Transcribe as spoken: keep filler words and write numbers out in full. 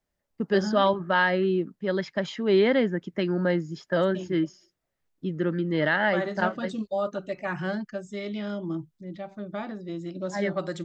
que o Aham, pessoal vai pelas cachoeiras, aqui tem umas sim. instâncias hidrominerais e Mas ele já tal. foi de moto até Carrancas e ele ama. Ele já foi várias vezes. Ele gosta Aí de eu, rodar de